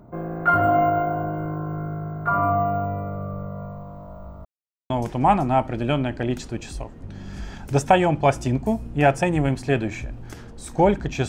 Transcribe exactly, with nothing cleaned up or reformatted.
Тумана на определенное количество часов. Достаем пластинку и оцениваем следующее. Сколько часов